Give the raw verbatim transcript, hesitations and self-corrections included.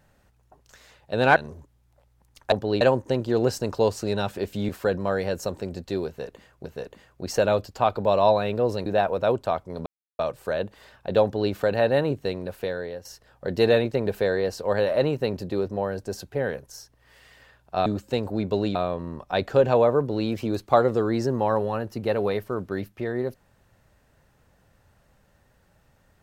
And then I don't believe, I don't think you're listening closely enough if you, Fred Murray, had something to do with it. With it, we set out to talk about all angles and do that without talking about, about Fred. I don't believe Fred had anything nefarious, or did anything nefarious, or had anything to do with Maureen's disappearance. Uh, you think we believe? Um, I could, however, believe he was part of the reason Maura wanted to get away for a brief period of time.